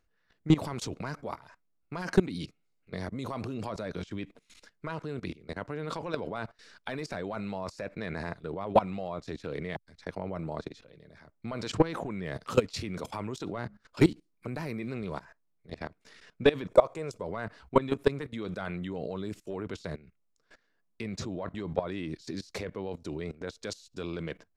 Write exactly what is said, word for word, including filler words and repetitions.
มีความสุขมากกว่ามากขึ้นไปอีกนะครับมีความพึงพอใจกับชีวิตมากขึ้นไปอีกนะครับเพราะฉะนั้นเขาก็เลยบอกว่าไอ้นิสัย one more set เนี่ยนะฮะหรือว่า one more เฉยๆเนี่ยใช้คำว่า one more เฉยๆเนี่ยนะครับมันจะช่วยคุณเนี่ยเคยชินกับความรู้สึกว่าเฮ้ยมันได้นิดนึงนี่หว่านะครับเดวิดก็อกกินส์บอกว่า when you think that you are done you are only forty percent into what your body is capable of doing that's just the limit